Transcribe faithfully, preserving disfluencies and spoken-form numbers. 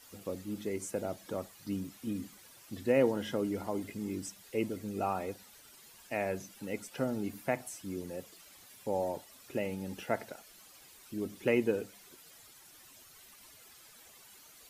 for D J Setup dot D E. And today I want to show you how you can use Ableton Live as an external effects unit for playing in Traktor. You would play the